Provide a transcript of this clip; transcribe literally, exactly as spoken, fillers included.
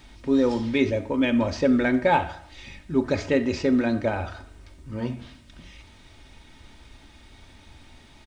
Podeu veure com hem a Saint-Blancard, el castell de Saint-Blancard. Oui.